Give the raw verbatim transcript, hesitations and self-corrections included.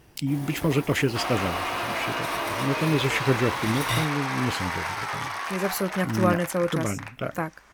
I być może to się zestarzało. Natomiast jeśli chodzi o humor, to nie sądzę, że to jest absolutnie aktualny nie, cały czas. Nie, tak. tak.